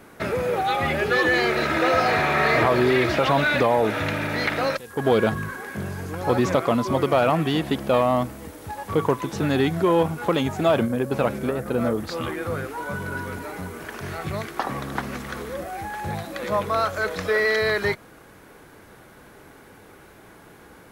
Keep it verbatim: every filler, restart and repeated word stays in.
Her har vi sersjant Dahl på båret. Og de stakkarene som hadde bæret han, de fikk da forkortet sin rygg og forlenget sine armer betraktelig etter denne øvelsen.